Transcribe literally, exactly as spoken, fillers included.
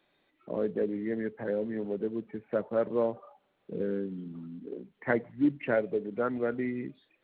آقای دبیری هم یه پیامی اومده بود که سفر را تکذیب کرده بودن ولی